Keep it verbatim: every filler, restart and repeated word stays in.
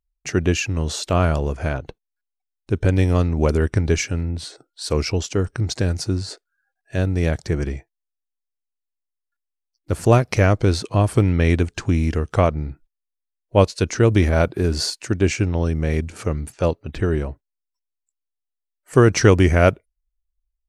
traditional style of hat, depending on weather conditions, social circumstances, and the activity. The flat cap is often made of tweed or cotton, whilst a trilby hat is traditionally made from felt material. For a trilby hat,